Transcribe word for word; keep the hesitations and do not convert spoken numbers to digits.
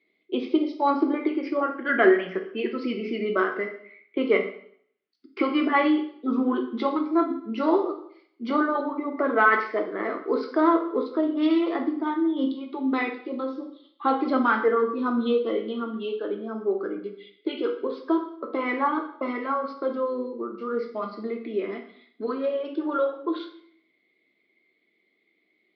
इसकी रिस्पॉन्सिबिलिटी किसी और पे तो डल नहीं सकती, ये तो सीधी सीधी बात है। ठीक है। क्योंकि भाई रूल जो मतलब जो जो लोगों के ऊपर राज कर रहा है उसका उसका ये अधिकार नहीं है कि तुम बैठ के बस हक जमाते रहो कि हम ये करेंगे, हम ये करेंगे, हम वो करेंगे। ठीक है। उसका पहला पहला उसका जो जो रिस्पॉन्सिबिलिटी है वो ये है कि वो लोगों को